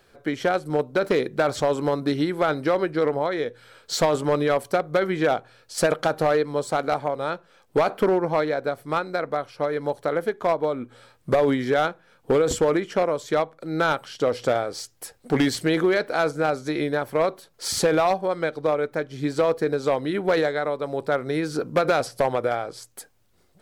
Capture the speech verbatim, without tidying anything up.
پیش از مدت در سازماندهی و انجام جرم‌های سازمانی یافته به ویژه سرقت‌های مسلحانه و ترورهای هدفمند در بخش‌های مختلف کابل به ویژه ولسوالی چهار آسیاب نقش داشته است. پلیس میگوید از نزد این افراد سلاح و مقدار تجهیزات نظامی و یک اراده موتر نیز به دست آمده است.